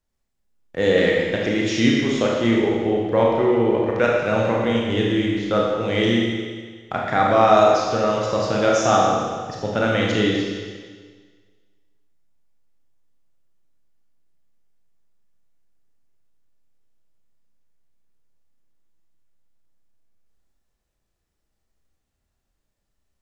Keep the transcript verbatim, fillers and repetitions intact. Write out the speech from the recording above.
é, daquele tipo, só que o, o próprio, a própria trama, o próprio enredo e misturado com ele acaba se tornando uma situação engraçada, espontaneamente, é isso.